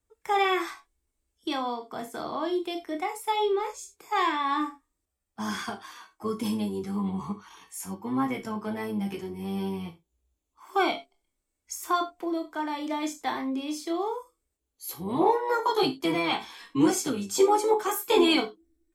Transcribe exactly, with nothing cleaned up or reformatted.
から、ようこそおいでくださいました。ああ、ご丁寧にどうも。そこまで遠くないんだけどね。はい。札幌からいらしたんでしょ？そんなこと言ってね、むしろ一文字もかすってねえよ。